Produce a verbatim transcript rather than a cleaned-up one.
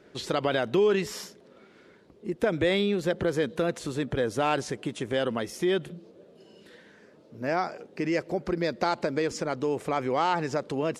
os trabalhadores e também os representantes dos empresários que aqui tiveram mais cedo. Né? Queria cumprimentar também o senador Flávio Arnes, atuante